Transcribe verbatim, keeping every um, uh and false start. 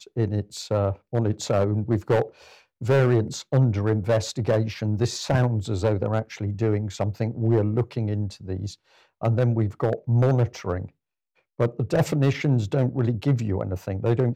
in its uh, on its own. We've got variants under investigation. This sounds as though they're actually doing something. We're looking into these. And then we've got monitoring. But the definitions don't really give you anything. They don't